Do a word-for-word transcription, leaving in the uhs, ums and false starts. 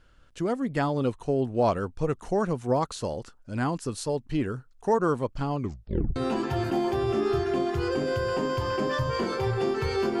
To every gallon of cold water, put a quart of rock salt, an ounce of saltpeter, quarter of a pound of